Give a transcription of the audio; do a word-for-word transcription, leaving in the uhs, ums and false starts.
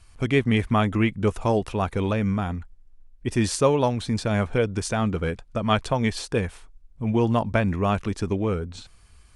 Forgive me if my Greek doth halt like a lame man. It is so long since I have heard the sound of it that my tongue is stiff, and will not bend rightly to the words.